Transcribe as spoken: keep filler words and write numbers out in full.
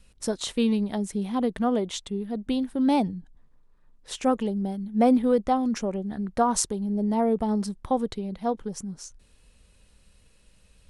Such feeling as he had acknowledged to had been for men. Struggling men, men who were downtrodden and gasping in the narrow bounds of poverty and helplessness.